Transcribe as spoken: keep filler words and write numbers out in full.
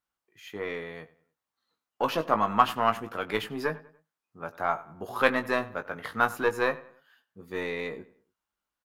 שאו שאתה ממש ממש מתרגש מזה, ואתה בוחן את זה, ואתה נכנס לזה, ו...